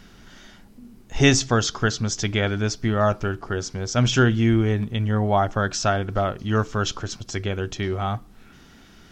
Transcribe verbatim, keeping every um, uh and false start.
his first Christmas together. This will be our third Christmas. I'm sure you and, and your wife are excited about your first Christmas together too, huh?